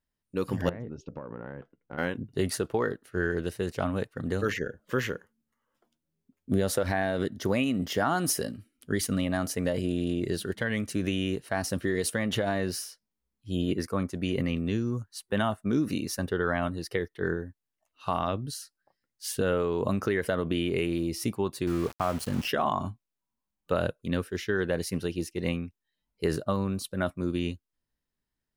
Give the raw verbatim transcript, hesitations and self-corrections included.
No complaints right. in this department. All right. All right. Big support for the fifth John Wick from Dylan. For sure. For sure. We also have Dwayne Johnson recently announcing that he is returning to the Fast and Furious franchise. He is going to be in a new spin-off movie centered around his character Hobbs. So unclear if that'll be a sequel to Hobbs and Shaw, but we know for sure that it seems like he's getting his own spin-off movie.